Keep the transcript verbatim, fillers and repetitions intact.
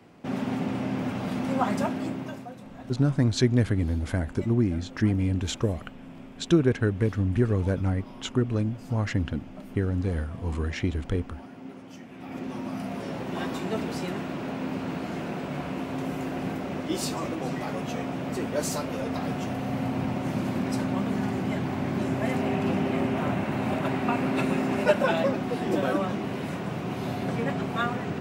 There's nothing significant in the fact that Louise, dreamy and distraught, stood at her bedroom bureau that night, scribbling Washington here and there over a sheet of paper.